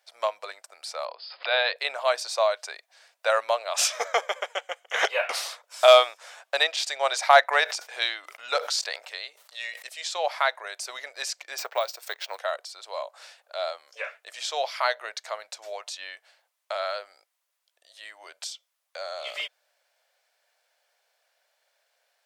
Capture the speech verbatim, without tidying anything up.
mumbling to themselves. They're in high society. They're among us. Yeah. Um, an interesting one is Hagrid, who looks stinky. You, if you saw Hagrid, so we can. This this applies to fictional characters as well. Um, yeah. If you saw Hagrid coming towards you, um, you would. Uh,